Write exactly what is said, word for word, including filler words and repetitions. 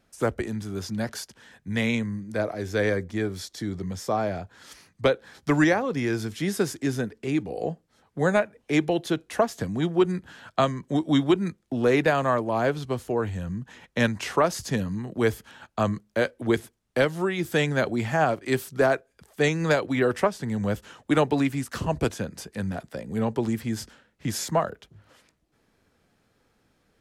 step into this next name that Isaiah gives to the Messiah. But the reality is, if Jesus isn't able, we're not able to trust him. We wouldn't um, we wouldn't lay down our lives before him and trust him with um, with everything that we have if that thing that we are trusting him with, we don't believe he's competent in that thing. We don't believe he's he's smart.